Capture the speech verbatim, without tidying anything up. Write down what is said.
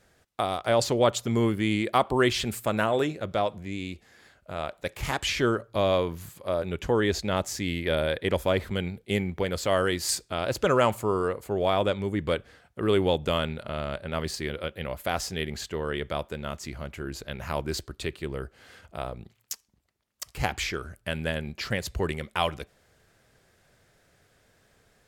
Uh, I also watched the movie Operation Finale about the uh, the capture of uh, notorious Nazi uh, Adolf Eichmann in Buenos Aires. Uh, it's been around for for a while, that movie, but really well done, uh, and obviously a, a, you know a fascinating story about the Nazi hunters and how this particular um, capture and then transporting him out of the